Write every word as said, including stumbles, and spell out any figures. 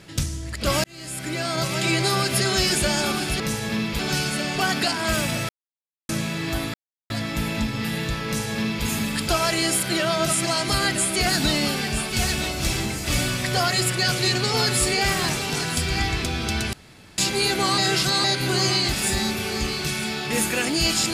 Кто рискнет кинуть вызов богам? Кто рискнет сломать стены? Кто рискнет вернуть свет? Не может быть безгранично.